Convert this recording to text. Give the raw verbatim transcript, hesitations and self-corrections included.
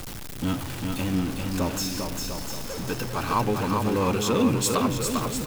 Ja, ja. En, en dat, dat, dat, met de parabel van de verloren zoon staat, staat.